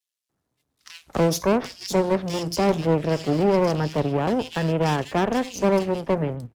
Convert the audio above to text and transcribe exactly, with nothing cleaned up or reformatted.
El cost, si el desmuntatge i recollida del material anirà a càrrec de l'Ajuntament.